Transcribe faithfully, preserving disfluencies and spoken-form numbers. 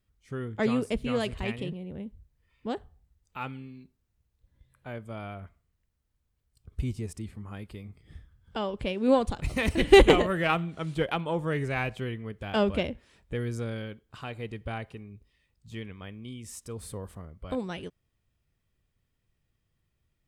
True. Are Johnson, you if you Johnson like Canyon? Hiking anyway? What? I'm. I've uh, P T S D from hiking. Oh, okay. We won't talk about that. No, we're good. I'm I'm I'm over exaggerating with that. Okay. There was a hike I did back in June, and my knees still sore from it. But oh my.